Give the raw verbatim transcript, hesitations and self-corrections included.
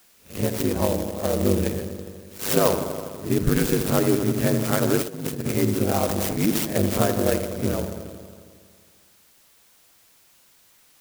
can't be at home are illuminated. So, the producers tell you you can kind of listen to the games without and try to, like, you know,